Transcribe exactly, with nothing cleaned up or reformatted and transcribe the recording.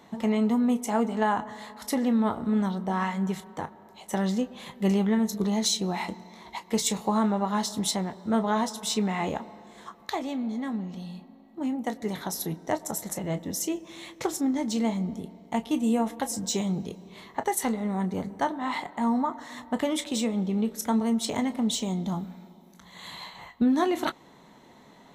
كان عندهم ما يتعاود على اختو اللي من الرضاعه عندي في الدار، حيت راجلي قال لي بلا ما تقوليها لشي واحد، حكات شي خوها ما بغاش تمشي ما بغاهاش تمشي معايا، بقى لي من هنا ومن لهيه. المهم درت اللي خاصو يدار، اتصلت على دوسي طلبت منها تجي لعندي، اكيد هي وافقت تجي عندي، عطيتها العنوان ديال الدار. مع هما ما كانوش كيجيو عندي، ملي كنت كنبغي نمشي انا كنمشي عندهم. من نهار اللي فرق